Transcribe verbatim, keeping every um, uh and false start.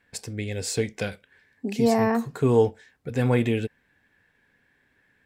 to be in a suit that keeps yeah. them cool. But then what do you do to